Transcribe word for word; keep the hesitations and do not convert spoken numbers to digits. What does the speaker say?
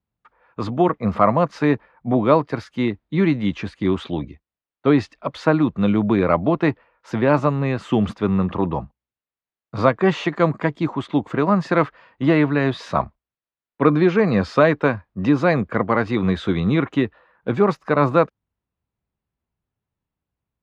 Сбор информации, бухгалтерские, юридические услуги, то есть абсолютно любые работы, связанные с умственным трудом. Заказчиком каких услуг фрилансеров я являюсь сам. Продвижение сайта, дизайн корпоративной сувенирки, верстка раздатки